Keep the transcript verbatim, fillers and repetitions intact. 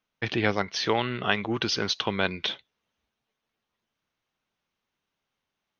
Rechtlicher Sanktionen ein gutes Instrument.